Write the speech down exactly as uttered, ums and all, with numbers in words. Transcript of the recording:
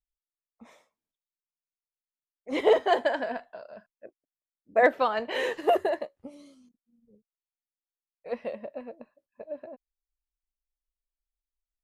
They're fun.